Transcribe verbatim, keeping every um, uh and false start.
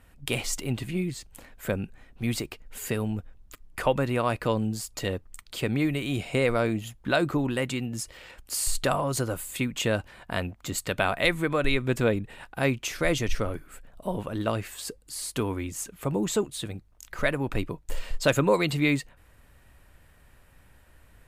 guest interviews from music, film, comedy icons to community heroes, local legends, stars of the future, and just about everybody in between. A treasure trove of life's stories from all sorts of incredible people. So for more interviews,